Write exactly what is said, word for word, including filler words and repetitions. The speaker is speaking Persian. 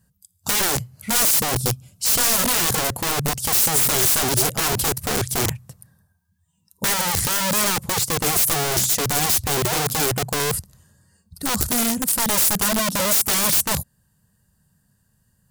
آره راست میگی، شهری آقای کل بود که سیزده سالگی آنکت پر کرد. اون خنده و پشت دست مشت شدهش پنهان کرد و گفت دختره رو فرستادن اگه از درس بخون.